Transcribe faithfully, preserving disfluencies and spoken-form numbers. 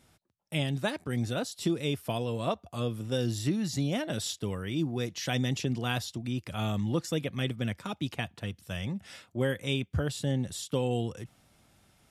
And that brings us to a follow-up of the Zooziana story, which I mentioned last week. Um, looks like it might have been a copycat type thing, where a person stole